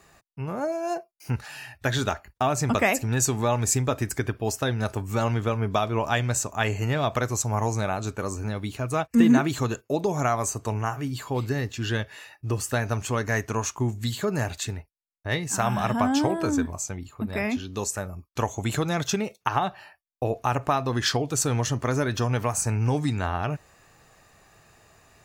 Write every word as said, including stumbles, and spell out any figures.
No, takže tak, ale sympaticky. Okay. Mne sú veľmi sympatické tie postavy, mňa to veľmi, veľmi bavilo, aj Meso, aj Hnev, a preto som hrozne rád, že teraz Hnev vychádza. Tej mm-hmm. na východe, odohráva sa to na východe, čiže dostane tam človek aj trošku východňarčiny. Hej, sám Aha. Arpád Šoltes je vlastne východňar, okay. čiže dostane tam trochu východňarčiny, a o Arpádovi Šoltesovi môžeme prezrieť, že on je vlastne novinár.